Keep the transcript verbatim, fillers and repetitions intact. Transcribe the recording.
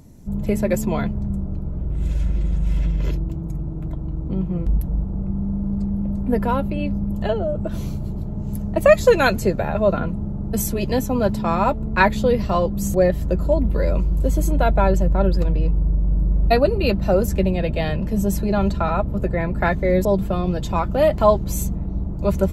Tastes like a s'more. Mm-hmm. The coffee, oh, it's actually not too bad. Hold on. The sweetness on the top actually helps with the cold brew. This isn't that bad as I thought it was gonna be. I wouldn't be opposed to getting it again because the sweet on top with the graham crackers, cold foam, the chocolate helps with the